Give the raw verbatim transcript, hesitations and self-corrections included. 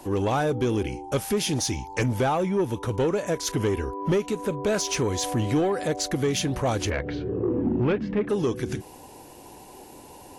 Reliability, efficiency, and value of a Kubota excavator make it the best choice for your excavation projects. Let's take a look at the